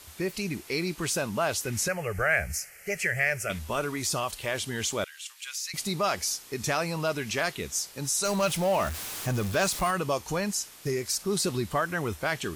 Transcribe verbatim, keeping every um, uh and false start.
fifty to eighty percent less than similar brands. Get your hands on buttery soft cashmere sweaters from just sixty bucks, Italian leather jackets, and so much more. And the best part about Quince, they exclusively partner with factories